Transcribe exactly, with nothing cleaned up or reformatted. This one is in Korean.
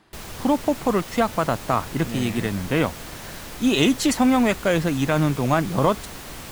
프로포폴을 투약받았다 이렇게 네. 얘기를 했는데요. 이 H 성형외과에서 일하는 동안 여러